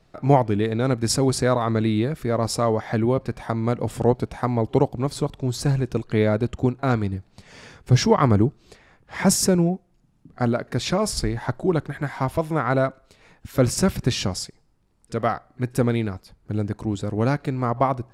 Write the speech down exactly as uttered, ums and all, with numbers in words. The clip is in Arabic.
معضله انه انا بدي اسوي سياره عمليه فيها رساوه حلوه، بتتحمل اوف رود، بتتحمل طرق، بنفس الوقت تكون سهله القياده، تكون امنه. فشو عملوا؟ حسنوا هلا كشاصي، حكوا لك نحن حافظنا على فلسفه الشاصي تبع من الثمانينات من لاند كروزر، ولكن مع بعض